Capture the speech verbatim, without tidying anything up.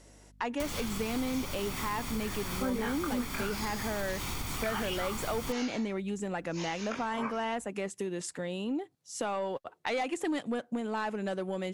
I guess, examined a half-naked woman. Like, they had her spread her legs open, and they were using like a magnifying glass, I guess, through the screen. So I, I guess they went, went went live with another woman.